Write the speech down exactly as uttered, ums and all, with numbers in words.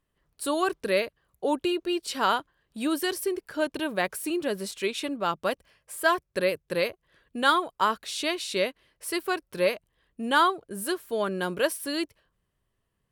ژور ترٛے O T P چھا یوزر سٕنٛدۍ خٲطرٕ ویکسین رجسٹریشن باپتھ ستھ ترٛے ترٛے نو اکھ شےٚ شےٚ صفر ترٛے نو زٕ فون نمبرَس سۭتۍ؟